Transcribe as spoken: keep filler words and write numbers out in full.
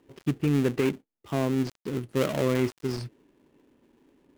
keeping the date palms of the oasis